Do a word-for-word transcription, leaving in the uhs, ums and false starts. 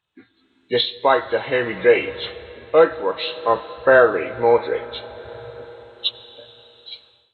Despite the heavy rains, earthworks are fairly moderate.